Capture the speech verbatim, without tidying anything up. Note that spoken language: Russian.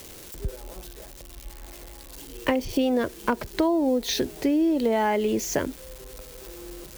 афина а кто лучше ты или алиса